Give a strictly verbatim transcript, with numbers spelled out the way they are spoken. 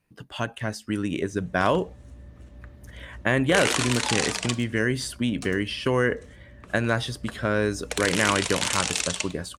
the podcast really is about. And yeah, that's pretty much it. It's going to be very sweet, very short. And that's just because right now I don't have a special guest